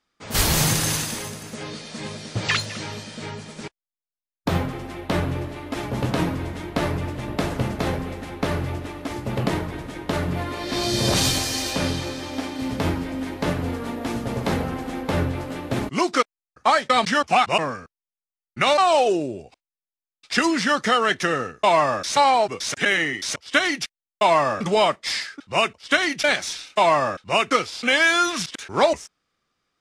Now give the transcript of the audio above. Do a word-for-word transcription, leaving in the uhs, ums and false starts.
Lucas, I am your father. No! Choose your character. R sub case stage R and watch. But stage S R. But the snizzed rope.